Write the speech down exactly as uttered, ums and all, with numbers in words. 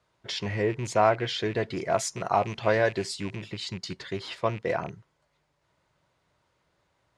Die deutsche Heldensage schildert die ersten Abenteuer des jugendlichen Dietrich von Bern.